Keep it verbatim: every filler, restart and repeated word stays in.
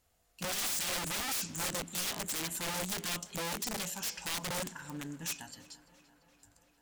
Nach seinem Wunsch wurden er und seine Familie dort inmitten der verstorbenen Armen bestattet.